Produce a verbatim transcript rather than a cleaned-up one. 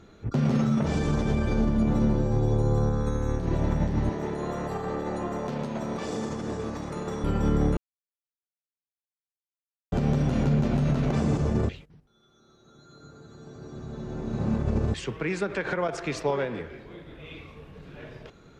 Su priznate Hrvatske i Slovenije.